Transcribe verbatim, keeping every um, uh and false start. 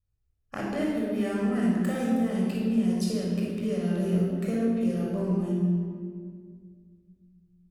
adek wiye angwen ka inyayo ki mia acel ki pyera aryo kelo pyera abongwen.